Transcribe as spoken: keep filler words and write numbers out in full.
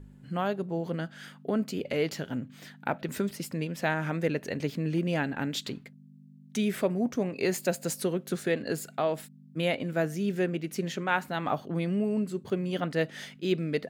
Neugeborene und die Älteren. Ab dem fünfzigsten Lebensjahr haben wir letztendlich einen linearen Anstieg. Die Vermutung ist, dass das zurückzuführen ist auf mehr invasive medizinische Maßnahmen, auch immunsupprimierende, eben mit